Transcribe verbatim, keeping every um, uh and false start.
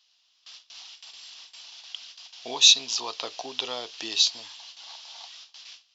осень златокудрая песня